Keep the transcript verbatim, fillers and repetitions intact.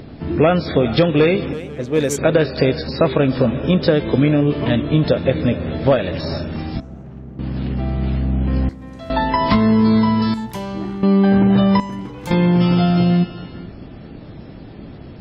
Plans for Jonglei, as well as other states suffering from inter-communal and inter-ethnic violence.